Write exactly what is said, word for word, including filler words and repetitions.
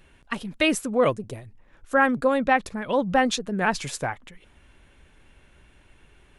I can face the world again, for I am going back to my old bench at the master's factory.